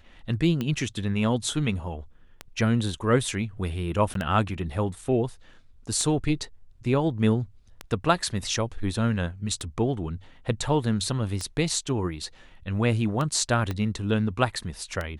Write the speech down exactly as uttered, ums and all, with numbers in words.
and being interested in the old swimming hole, Jones's grocery, where he had often argued and held forth, the sawpit, the old mill, the blacksmith shop whose owner, Mister Baldwin, had told him some of his best stories, and where he once started in to learn the blacksmith's trade.